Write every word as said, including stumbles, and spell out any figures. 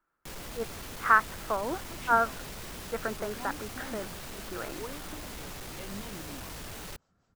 it's packed full of different things that we could be doing.